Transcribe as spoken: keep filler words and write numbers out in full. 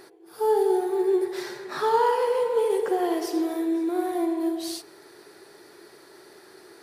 Heart made of glass, my mind of